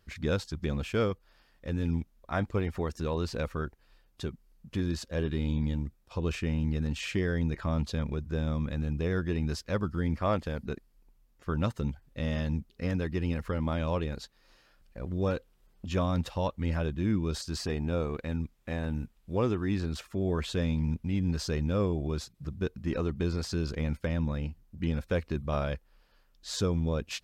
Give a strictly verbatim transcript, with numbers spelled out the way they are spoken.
guest to be on the show. And then I'm putting forth all this effort to do this editing and publishing and then sharing the content with them. And then they're getting this evergreen content that for nothing. And, and they're getting it in front of my audience. What John taught me how to do was to say no. And, and one of the reasons for saying, needing to say no was the, the other businesses and family being affected by so much